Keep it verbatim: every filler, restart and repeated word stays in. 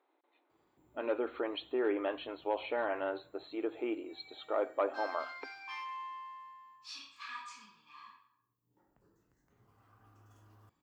Another fringe theory mentions Walcheren as the seat of Hades, described by Homer.